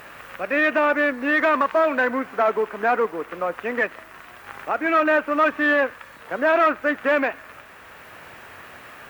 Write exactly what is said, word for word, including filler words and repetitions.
ဗတေသာပင်မြေကမပေါက်နိုင်ဘူးဆိုတာကိုခမရတို့ကိုကျွန်တော်ရှင်းခဲ့တယ်။ဘာဖြစ်လို့လဲဆိုလို့ရှိရင်ခမရတို့စိတ်ထဲမဲ့